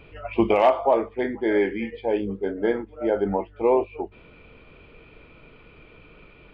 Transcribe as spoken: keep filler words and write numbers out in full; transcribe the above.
Su trabajo al frente de dicha intendencia demostró su